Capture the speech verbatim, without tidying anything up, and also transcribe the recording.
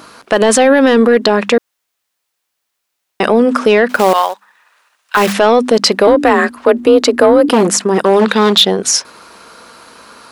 But as I remembered Doctor my own clear call, I felt that to go back would be to go against my own conscience.